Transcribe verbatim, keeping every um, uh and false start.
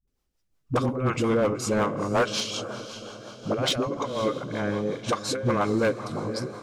باخد منهم شوية بس هي ملهاش ملهاش علاقة يعني شخصيا مع الولاد، فاهم قصدي؟